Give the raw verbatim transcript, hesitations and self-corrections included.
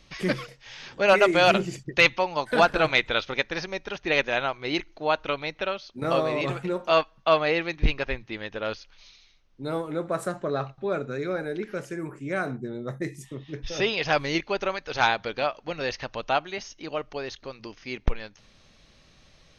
¿Qué? Bueno, ¿Qué no, peor, dice? Te pongo cuatro metros, porque tres metros tiene que tener, no, medir cuatro metros no, o, medir, no. O, o medir veinticinco centímetros. No, no pasás por las puertas. Digo, bueno, elijo hacer un gigante, me parece. Sí, o sea, medir cuatro metros, o sea, pero claro, bueno, descapotables igual puedes conducir poniendo